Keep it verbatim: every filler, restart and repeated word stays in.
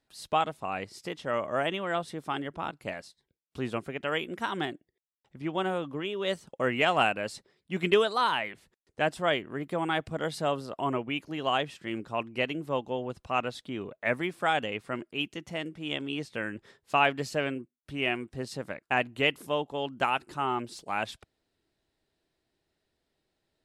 Spotify, Stitcher, or anywhere else you find your podcast. Please don't forget to rate and comment. If you want to agree with or yell at us, you can do it live. That's right, Rico and I put ourselves on a weekly live stream called Getting Vocal with Pod Askew every Friday from eight to ten p.m. Eastern, five to seven p.m. Pacific at getvocal dot com slash